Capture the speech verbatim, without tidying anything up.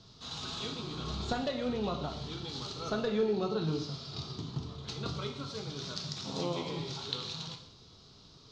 Sunday evening ಮಾತ್ರ Sunday evening ಮಾತ್ರ leave sir. ಇನ್ನು ಪ್ರೈಸಸ್ ಏನಿದೆ ಸರ್?